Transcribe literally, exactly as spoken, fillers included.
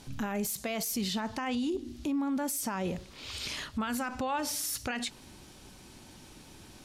A espécie jataí e mandaçaia. Mas após praticar